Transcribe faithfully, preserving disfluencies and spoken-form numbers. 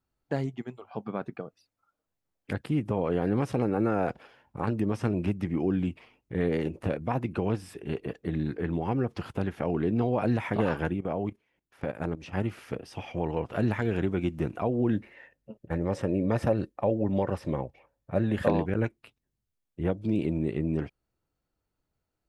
ده هيجي منه الحب بعد الجواز. اكيد اه. يعني مثلا انا عندي مثلا جدي بيقول لي آه، انت بعد الجواز آه، آه، ال- المعامله بتختلف قوي، لان هو قال لي حاجه صح. غريبه قوي. فانا مش عارف صح ولا غلط. قال لي حاجه غريبه جدا. اول يعني مثلا إيه، مثل اول مره اسمعه. قال لي خلي اه. بالك يا ابني ان ان